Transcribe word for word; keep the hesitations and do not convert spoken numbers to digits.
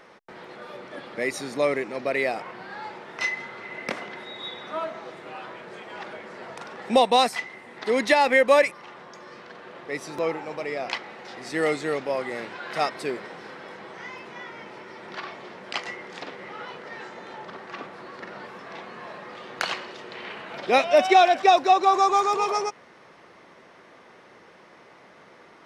Bases loaded, nobody out. Come on, boss. Do a job here, buddy. Bases loaded, nobody out. zero zero ball game. Top two. Yeah, let's go, let's go, go, go, go, go, go, go, go.